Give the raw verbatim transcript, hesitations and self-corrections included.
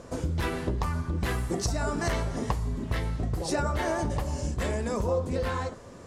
Jamming, jamming, and I hope you like